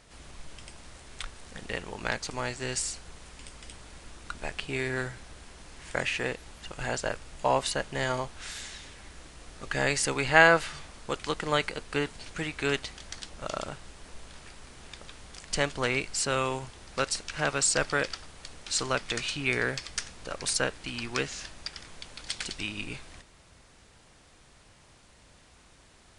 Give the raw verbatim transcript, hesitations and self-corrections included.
And then we'll maximize this. Come back here, refresh it, so it has that offset now. Okay, so we have what's looking like a good, pretty good uh, template. So let's have a separate selector here that will set the width to be